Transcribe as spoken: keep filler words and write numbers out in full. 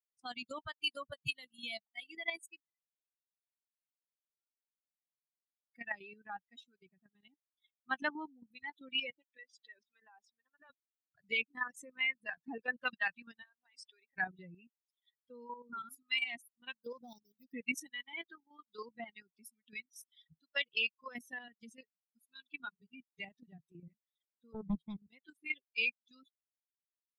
Sorry दो पत्ती दो पत्ती लगी है, बताइए जरा इसकी। कराइए, रात का शो देखा था मैंने, मतलब वो मूवी ना थोड़ी ऐसे ट्विस्ट है उसमें लास्ट में ना, मतलब देखना से मैं हल्का हल्का बताती हूँ वरना हमारी स्टोरी खराब हो जाएगी। तो हाँ। उसमें मतलब दो बहनें, जो कृति सनन है तो वो दो बहनें होती है इसमें ट्विंस, तो बट एक को ऐसा जैसे उसमें उनकी मम्मी की डेथ हो जाती है तो बचपन में, तो फिर एक जो